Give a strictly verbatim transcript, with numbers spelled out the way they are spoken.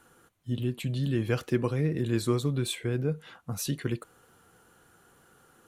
Il étudie les vertébrés et les oiseaux de Suède, ainsi que les